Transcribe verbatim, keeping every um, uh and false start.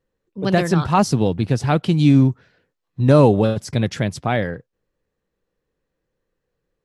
When but that's impossible, because how can you know what's going to transpire?